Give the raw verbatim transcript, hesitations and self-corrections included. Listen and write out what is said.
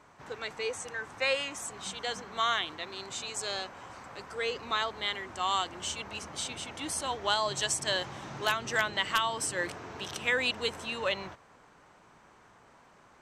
put my face in her face, and she doesn't mind. I mean, she's a, a great, mild-mannered dog, and she'd be she should do so well just to lounge around the house or be carried with you. And